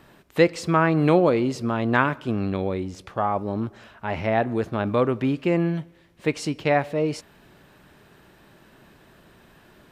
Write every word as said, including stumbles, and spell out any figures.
Fix my noise, my knocking noise problem I had with my Motobeacon Fixie Cafe.